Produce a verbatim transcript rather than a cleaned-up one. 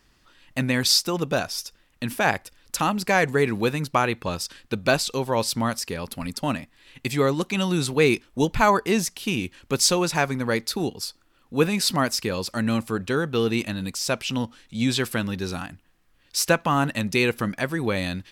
And they're still the best. In fact, Tom's Guide rated Withings Body Plus the best overall smart scale twenty twenty. If you are looking to lose weight, willpower is key, but so is having the right tools. Withings Smart Scales are known for durability and an exceptional, user-friendly design. Step on and data from every weigh-in